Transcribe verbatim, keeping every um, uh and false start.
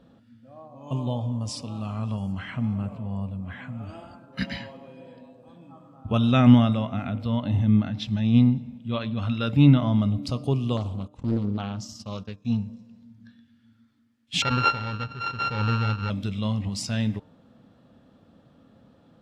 اللهم صل على محمد وآل محمد واللعن على أعدائهم أجمعين. يا أيها الذين آمنوا اتقوا الله وكونوا مع الصادقين. شب شهادت عبد الله الحسین